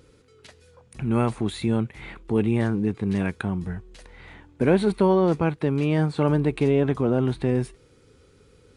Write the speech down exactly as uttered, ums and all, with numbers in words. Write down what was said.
nueva fusión podrían detener a Cumber. Pero eso es todo de parte mía. Solamente quería recordarle a ustedes